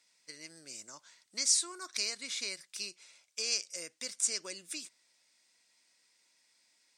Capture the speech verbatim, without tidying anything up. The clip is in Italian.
nemmeno nessuno che ricerchi e eh, persegua il vizio